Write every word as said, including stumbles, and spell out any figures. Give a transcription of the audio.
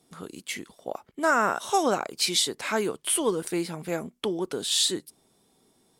何一句话。那后来其实他有做了非常非常多的事，